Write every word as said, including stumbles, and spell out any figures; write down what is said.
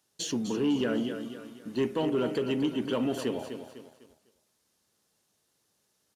Soubriaille dépend de l'académie de Clermont-Ferrand.